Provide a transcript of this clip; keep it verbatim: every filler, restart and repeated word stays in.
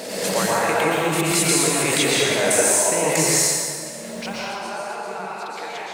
Thanks.